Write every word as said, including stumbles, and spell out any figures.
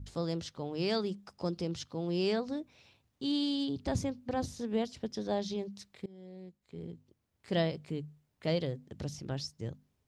falemos com ele e que contemos com ele, e está sempre de braços abertos para toda a gente que, que, que, que queira aproximar-se dele.